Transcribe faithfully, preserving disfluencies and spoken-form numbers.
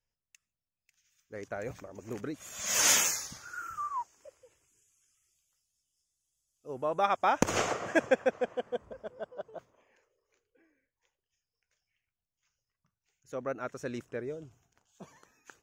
Lagay tayo, baka mag-lubrate. Oh, baba ka pa? Sobrang ata sa lifter yon.